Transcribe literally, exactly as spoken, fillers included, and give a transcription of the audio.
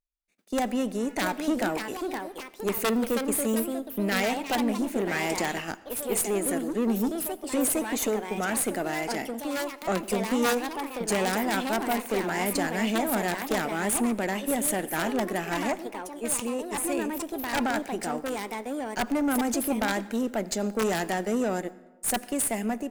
कि अब ये गीत आप ही गाओगे। ये फिल्म के किसी नायक पर नहीं फिल्माया जा रहा, इसलिए जरूरी नहीं कि इसे किशोर कुमार से गवाया जाए। और क्योंकि ये जलाल आका पर फिल्माया जाना है और आपकी आवाज में बड़ा ही असरदार लग रहा है, इसलिए इसे अब आप ही गाओगे। अपने मामा जी की बात भी पंचम को याद आ गई और सबकी सहमति